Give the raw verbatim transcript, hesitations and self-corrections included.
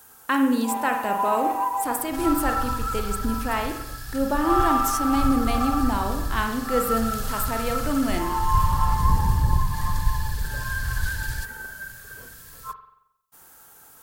आंनि स्टार्टआपआव सासे भेन्सार केपिटेलिस्टनिफ्राय गोबां रां थिसननाय मोन्नायनि उनाव आं गोजोन थासारियाव दंमोन।